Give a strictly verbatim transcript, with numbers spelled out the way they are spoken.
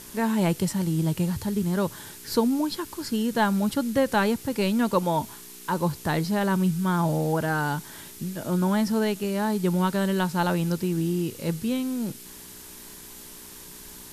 Ay, hay que salir, hay que gastar dinero. Son muchas cositas, muchos detalles pequeños como acostarse a la misma hora. No, no eso de que, ay, yo me voy a quedar en la sala viendo T V. Es bien...